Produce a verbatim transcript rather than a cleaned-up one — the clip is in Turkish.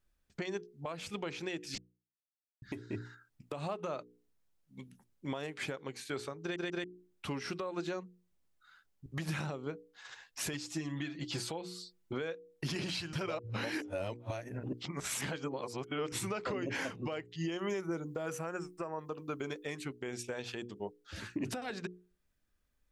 Peynir başlı başına yetecek. Daha da manyak bir şey yapmak istiyorsan direkt direkt, direkt turşu da alacaksın. Bir de abi seçtiğin bir iki sos ve yeşiller abi. Nasıl kaçtı ortasına koy. Bak yemin ederim dershane zamanlarında beni en çok besleyen şeydi bu. İtalya